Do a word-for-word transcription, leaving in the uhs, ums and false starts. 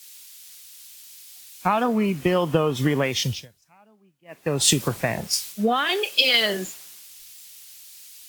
How do we build those relationships? How do we get those super fans? One is